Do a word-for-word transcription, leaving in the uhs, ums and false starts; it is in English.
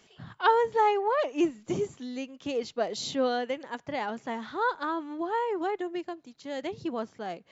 I was like, what is this linkage? But sure. Then after that I was like, huh, um, why, why don't become teacher? Then he was like,